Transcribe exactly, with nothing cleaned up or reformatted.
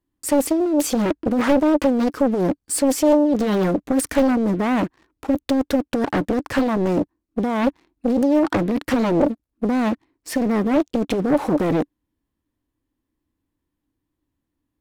सासे मानसिया बहाबा थांनायखौबो ससियेल मिडियायाव पोस्ट खालामोबा फट' टट' आपल'ड खालामो बा भिडिअ आपल'ड खालामो बा सोरबाबा इउटिउबाव हगारो।